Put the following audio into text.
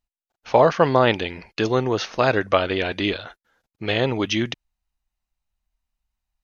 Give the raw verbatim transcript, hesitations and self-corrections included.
Far from minding, Dylan was flattered by the idea. Man, would you do